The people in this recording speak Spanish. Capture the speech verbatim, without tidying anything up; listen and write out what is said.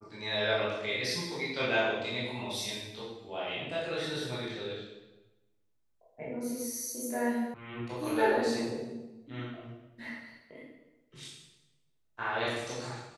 Oportunidad de verlo, porque es un poquito largo, tiene como ciento cuarenta, creo, ciento cincuenta episodios. Bueno, sí sí está Mm, un sí poco está largo, sí. bueno. Ujú. A ver, te toca.